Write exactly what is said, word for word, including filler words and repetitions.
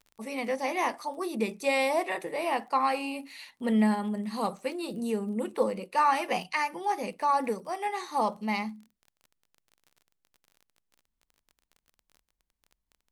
Bộ phim này tôi thấy là không có gì để chê hết đó, tôi thấy là coi mình ờ, mình hợp với nhiều, nhiều lứa tuổi để coi ấy bạn, ai cũng có thể coi được á, nó nó hợp mà.